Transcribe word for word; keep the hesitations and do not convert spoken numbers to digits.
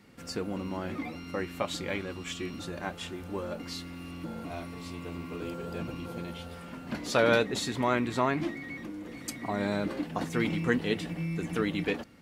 to one of my very fussy A-level students that it actually works, because uh, he doesn't believe it then when you finish. So uh, this is my own design. I, uh, I three D printed the three D bit